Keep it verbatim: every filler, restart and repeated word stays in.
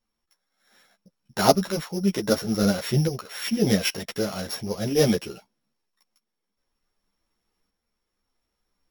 Da begriff Rubik, dass in seiner Erfindung viel mehr steckte als nur ein Lehrmittel.